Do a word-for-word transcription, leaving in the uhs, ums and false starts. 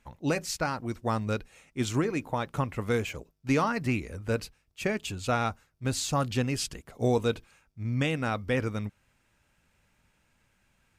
Let's start with one that is really quite controversial. The idea that churches are misogynistic or that men are better than